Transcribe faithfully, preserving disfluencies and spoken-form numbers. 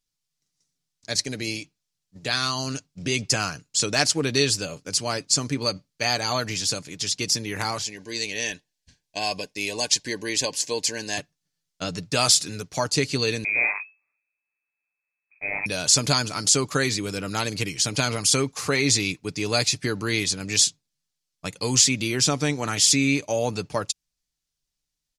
That's going to be down big time. So that's what it is, though. That's why some people have bad allergies and stuff. It just gets into your house and you're breathing it in. Uh, but the Alexa Pure Breeze helps filter in that uh, the dust and the particulate in. And, uh, sometimes I'm so crazy with it. I'm not even kidding you. Sometimes I'm so crazy with the Alexa Pure Breeze, and I'm just like O C D or something when I see all the parts.